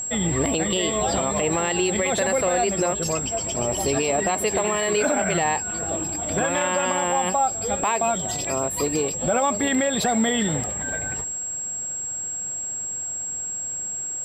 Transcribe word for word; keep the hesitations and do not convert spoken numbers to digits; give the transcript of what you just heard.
nine K. Okay, mga liver ito na solid, no? Oh, sige. O, tapos itong mga nandito sa kabila. Mga pag. Oh, sige. Dalawang female, isang male.